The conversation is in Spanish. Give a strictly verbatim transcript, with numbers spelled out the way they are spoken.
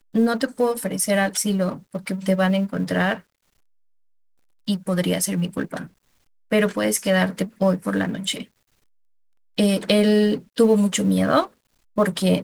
no te puedo ofrecer asilo porque te van a encontrar y podría ser mi culpa, pero puedes quedarte hoy por la noche. Eh, él tuvo mucho miedo porque